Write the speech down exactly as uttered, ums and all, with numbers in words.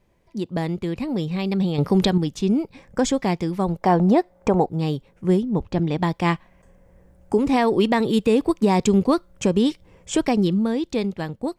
Dịch bệnh từ tháng mười hai năm hai nghìn không trăm mười chín có số ca tử vong cao nhất trong một ngày với một trăm lẻ ba ca. Cũng theo Ủy ban Y tế Quốc gia Trung Quốc cho biết, số ca nhiễm mới trên toàn quốc